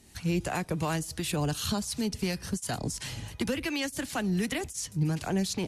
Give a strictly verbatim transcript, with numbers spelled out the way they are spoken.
het ek 'n baie spesiale gas met wie ek gesels. Die burgemeester van Lourdes, niemand anders nie